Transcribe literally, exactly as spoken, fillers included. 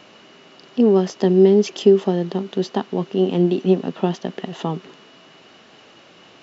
it was the man's cue for the dog to start walking and lead him across the platform